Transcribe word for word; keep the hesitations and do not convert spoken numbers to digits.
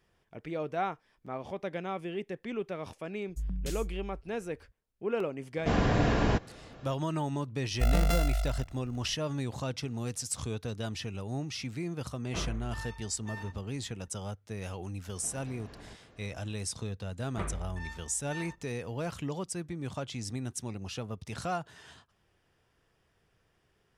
על פי ההודעה, מערכות הגנה אווירית הפילו את הרחפנים ללא גרימת נזק וללא נפגעים. בארמון האומות בז'נבה נפתח אתמול מושב מיוחד של מועצת זכויות האדם של האו"ם, שבעים וחמש שנה אחרי פרסומה בפריז של הצהרת האוניברסליות על זכויות האדם, ההצהרה האוניברסלית. אורח לא רוצה במיוחד שהזמין עצמו למושב הפתיחה,